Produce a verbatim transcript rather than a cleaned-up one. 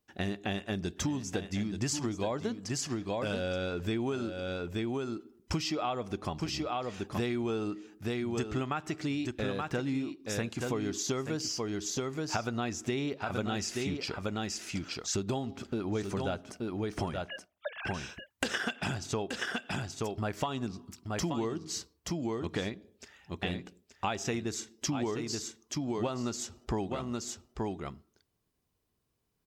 and, and, and the tools that you disregarded, disregarded, uh, they will uh, they will push you out of the company. Push you out of the company. They will they will diplomatically, diplomatically uh, tell you thank you for your service. Thank you for your service. Have a nice day. Have, have a nice day. Future. Have a nice future. So don't uh, wait so for that. Uh, wait point. for that point. so so my final my two final, words. Two words. Okay. Okay. And I say this two I words. Say this two words. Wellness program. Wellness program.